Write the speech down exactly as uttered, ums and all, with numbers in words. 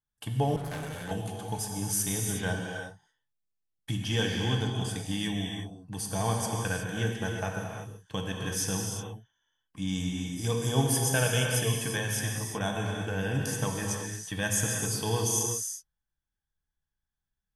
Que bom, cara. É bom que tu conseguiu cedo já pedir ajuda, conseguiu buscar uma psicoterapia, tratar da tua depressão. E eu, eu, sinceramente, se eu tivesse procurado ajuda antes, talvez tivesse essas pessoas